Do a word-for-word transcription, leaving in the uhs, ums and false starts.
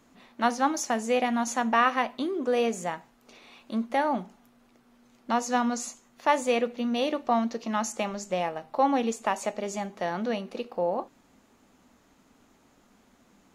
nós vamos fazer a nossa barra inglesa. Então, nós vamos fazer o primeiro ponto que nós temos dela, como ele está se apresentando em tricô.